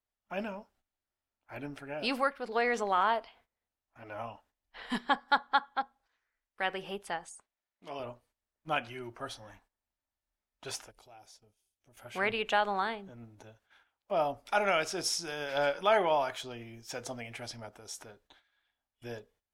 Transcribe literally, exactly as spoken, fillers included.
I know. I didn't forget. You've worked with lawyers a lot. I know. Bradley hates us. A little. Not you personally. Just the class of professionals. Where do you draw the line? And uh, well, I don't know. It's it's uh, Larry Wall actually said something interesting about this, that that